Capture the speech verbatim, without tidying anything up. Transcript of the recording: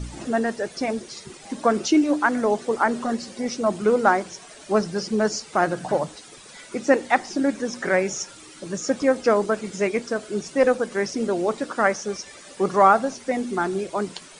minute attempt to continue unlawful, unconstitutional blue lights was dismissed by the court. It's an absolute disgrace that the City of Joburg executive, instead of addressing the water crisis, would rather spend money on